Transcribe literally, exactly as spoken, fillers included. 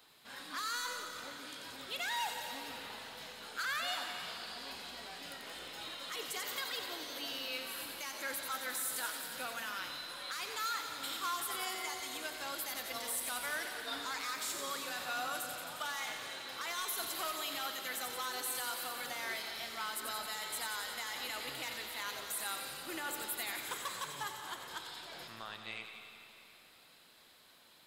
Um, you know, I, I definitely believe that there's other stuff going on. I'm not positive that the U F Os that have been discovered are actual U F Os, but I also totally know that there's a lot of stuff over there in, in Roswell that, uh, that, you know, we can't even fathom, so who knows what's there. My name